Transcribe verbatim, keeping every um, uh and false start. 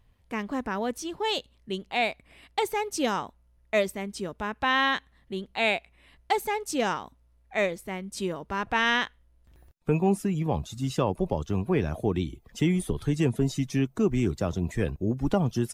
赶快把握机会，零二二三九二三九八八，零二二三九二三九八八。本公司以往之绩效不保证未来获利，且与所推荐分析之个别有价证券无不当之